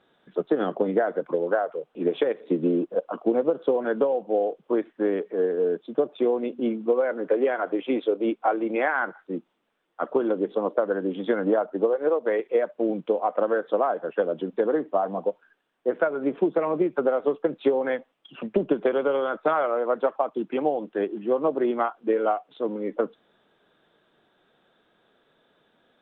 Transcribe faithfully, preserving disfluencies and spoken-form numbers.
situazione in alcuni casi ha provocato i decessi di eh, alcune persone. Dopo queste eh, situazioni il governo italiano ha deciso di allinearsi a quelle che sono state le decisioni di altri governi europei e appunto attraverso l'AIFA, cioè l'Agenzia per il Farmaco, è stata diffusa la notizia della sospensione su tutto il territorio nazionale, l'aveva già fatto il Piemonte il giorno prima, della somministrazione